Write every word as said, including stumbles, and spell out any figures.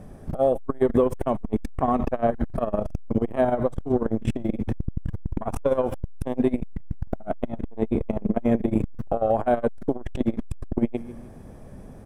all three of those companies contact us. We have a scoring sheet. Myself, Cindy, uh, Anthony, and Mandy all had score sheets. We